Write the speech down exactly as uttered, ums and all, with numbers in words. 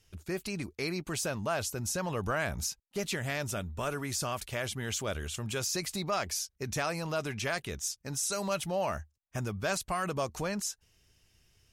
fifty to eighty percent less than similar brands. Get your hands on buttery soft cashmere sweaters from just sixty bucks, Italian leather jackets, and so much more. And the best part about Quince,